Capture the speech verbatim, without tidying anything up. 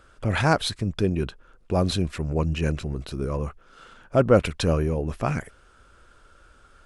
Perhaps, he continued, glancing from one gentleman to the other, I'd better tell you all the facts.